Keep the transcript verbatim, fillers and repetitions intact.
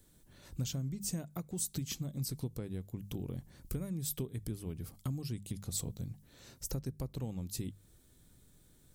Наша амбіція – акустична енциклопедія культури, принаймні сто епізодів, а може й кілька сотень. Стати патроном цієї